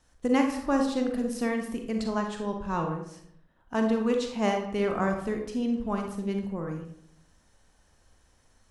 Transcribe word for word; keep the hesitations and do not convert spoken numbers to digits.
The next question concerns the intellectual powers, under which head there are thirteen points of inquiry.